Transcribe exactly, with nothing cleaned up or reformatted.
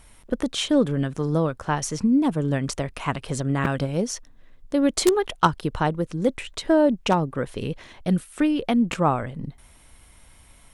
But the children of the lower classes never learnt their catechism nowadays. They were too much occupied with literature, geography, and free and drawing.